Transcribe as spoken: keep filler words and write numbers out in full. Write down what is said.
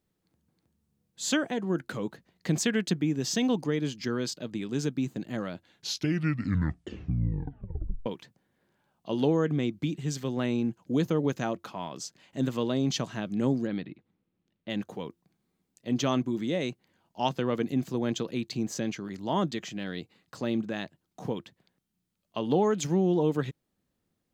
Sir Edward Coke, considered to be the single greatest jurist of the Elizabethan era, stated in a quote, "A lord may beat his villein with or without cause, and the villein shall have no remedy." End quote. And John Bouvier, author of an influential eighteenth century law dictionary, claimed that, quote, "A lord's rule over his